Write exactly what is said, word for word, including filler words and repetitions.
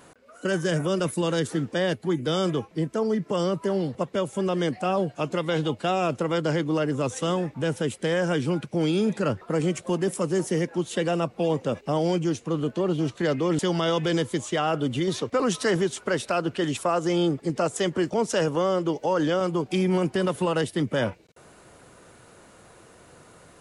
preservando a floresta em pé, cuidando. Então o IPAAN tem um papel fundamental através do C A, através da regularização dessas terras, junto com o INCRA, para a gente poder fazer esse recurso chegar na ponta, aonde os produtores, os criadores, ser o maior beneficiado disso, pelos serviços prestados que eles fazem em estar sempre conservando, olhando e mantendo a floresta em pé.